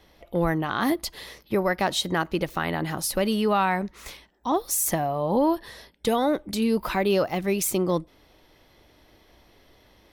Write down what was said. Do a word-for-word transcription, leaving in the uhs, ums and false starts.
or not. Your workout should not be defined on how sweaty you are. Also, don't do cardio every single